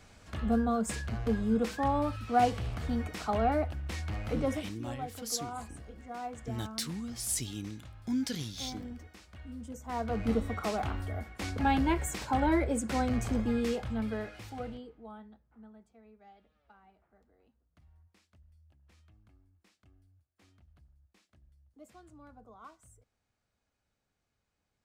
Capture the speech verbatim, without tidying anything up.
the most beautiful, bright pink color. It doesn't feel like a gloss. It dries down. Natur sehen und riechen. And you just have a beautiful color after. My next color is going to be number forty-one, Military Red by Burberry. This one's more of a gloss.